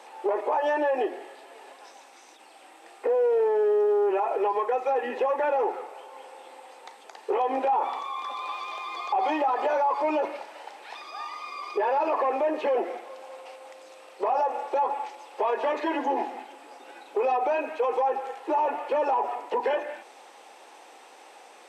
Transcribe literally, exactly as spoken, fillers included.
wafanya nini? Eh, la la magasa lisogaro. Ramda. Abhi आज्ञा कुल याना convention. Bala tak pasal kiribu. Ulaben coba plan coba, okay?